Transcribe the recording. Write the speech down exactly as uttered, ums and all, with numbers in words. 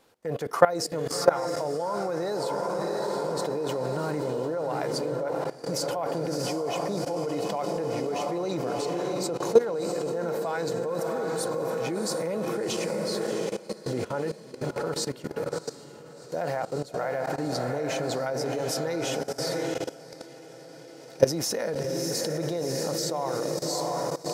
and to Christ himself, along with Israel. Most of Israel not even realizing, but he's talking to the Jewish people, but he's talking to Jewish believers. So clearly it identifies both groups, both Jews and Christians, to be hunted and persecuted. That happens right after these nations rise against nations. As he said, it's the beginning of sorrows.